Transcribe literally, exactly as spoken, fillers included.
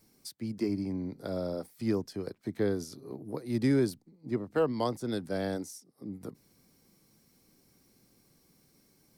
speed dating uh, feel to it, because what you do is you prepare months in advance. The